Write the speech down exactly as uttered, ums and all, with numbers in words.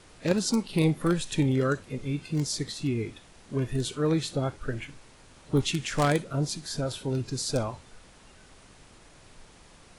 Edison came first to New York in eighteen sixty-eight with his early stock printer, which he tried unsuccessfully to sell.